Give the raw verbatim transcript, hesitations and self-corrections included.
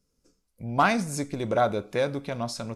mais desequilibrada até do que a nossa